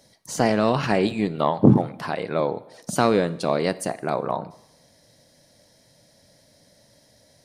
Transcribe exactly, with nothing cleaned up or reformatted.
細佬喺元朗紅堤路收養咗一隻流浪